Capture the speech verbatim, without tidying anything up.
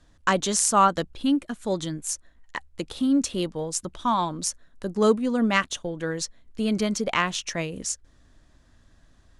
I just saw the pink effulgence, the cane tables, the palms, the globular match holders, the indented ashtrays.